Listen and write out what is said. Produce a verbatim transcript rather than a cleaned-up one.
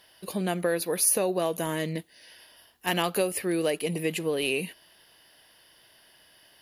numbers were so well done. And I'll go through like individually.